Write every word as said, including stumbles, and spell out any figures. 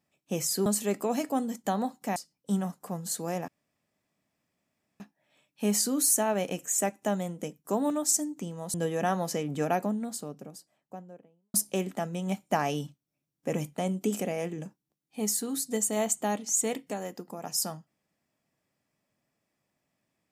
Jesús nos recoge cuando estamos caídos y nos consuela. Jesús sabe exactamente cómo nos sentimos. Cuando lloramos, Él llora con nosotros. Cuando reímos, Él también está ahí. Pero está en ti creerlo. Jesús desea estar cerca de tu corazón.